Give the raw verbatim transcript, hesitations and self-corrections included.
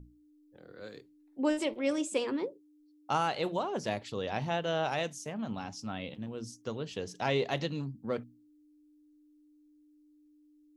All right. Was it really salmon? Uh, it was actually. I had uh, I had salmon last night, and it was delicious. I I didn't rotate